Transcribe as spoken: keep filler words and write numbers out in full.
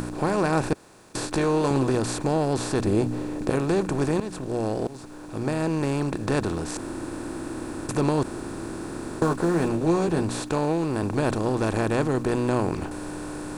While Athens was still only a small city, there lived within its walls a man named Daedalus, the most worker in wood and stone and metal that had ever been known.